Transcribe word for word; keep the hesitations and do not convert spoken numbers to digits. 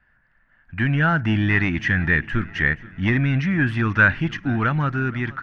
Dünya dilleri içinde Türkçe, yirminci yüzyılda hiç uğramadığı bir